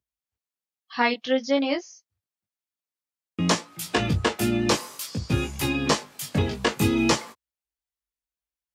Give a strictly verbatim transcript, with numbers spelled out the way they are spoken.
Hydrogen is